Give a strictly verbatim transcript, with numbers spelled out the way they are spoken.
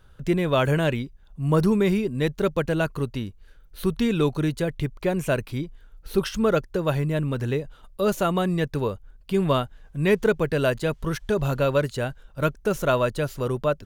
तीव्रगतीने वाढणारी, मधुमेही नेत्रपटलाकृती, सुती लोकरीच्या ठिपक्यांसारखी सूक्ष्म रक्तवाहिन्यांमधले असामान्यत्व किंवा नेत्रपटलाच्या पृष्ठभागावरच्या रक्तस्रावाच्या स्वरूपात